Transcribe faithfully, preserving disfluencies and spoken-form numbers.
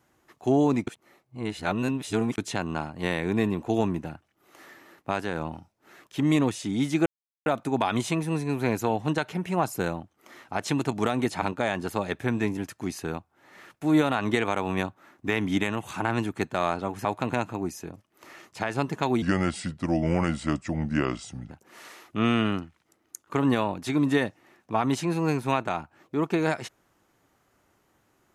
고온이 잡는 시절이 좋지 않나. 예, 은혜님 그겁니다. 맞아요. 김민호 씨, 이직을 앞두고 마음이 싱숭생숭해서 혼자 캠핑 왔어요. 아침부터 물 안개 장가에 앉아서 에프엠 댕진을 듣고 있어요. 뿌연 안개를 바라보며 내 미래는 환하면 좋겠다라고 사욱한 생각하고 있어요. 잘 선택하고 이겨낼 수 있도록 응원해주세요. 쫑디였습니다. 음, 그럼요. 지금 이제 마음이 싱숭생숭하다. 이렇게